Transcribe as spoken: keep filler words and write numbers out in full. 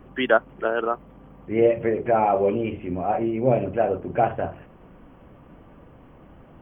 pira, la verdad. Bien, está buenísimo. Ah, y bueno, claro, tu casa